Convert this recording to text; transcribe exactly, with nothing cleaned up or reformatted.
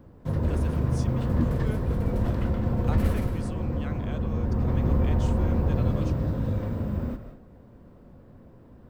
dass er von ziemlich cool anfängt wie so ein Young Adult Coming-of-Age-Film, der dann aber schon